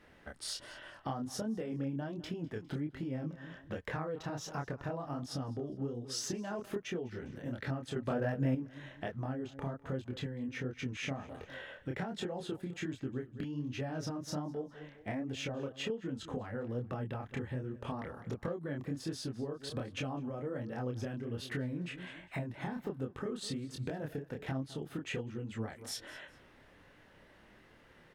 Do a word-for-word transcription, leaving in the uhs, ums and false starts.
On Sunday, May nineteenth at three p.m., the Caritas A Cappella Ensemble will sing out for children in a concert by that name at Myers Park Presbyterian Church in Charlotte. The concert also features the Rick Bean Jazz Ensemble and the Charlotte Children's Choir led by Doctor Heather Potter. The program consists of works by John Rutter and Alexander Lestrange, and half of the proceeds benefit the Council for Children's Rights.